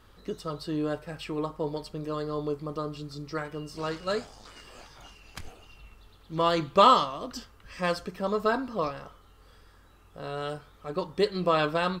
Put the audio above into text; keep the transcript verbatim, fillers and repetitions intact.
Good time to uh, catch you all up on what's been going on with my Dungeons and Dragons lately. My bard has become a vampire. Uh, I got bitten by a vampire.